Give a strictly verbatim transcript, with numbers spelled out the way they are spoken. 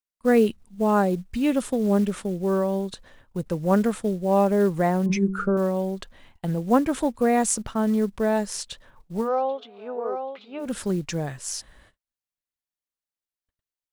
great, wide, beautiful, wonderful world, with the wonderful water round you curled, and the wonderful grass upon your breast, world, you are beautifully dressed.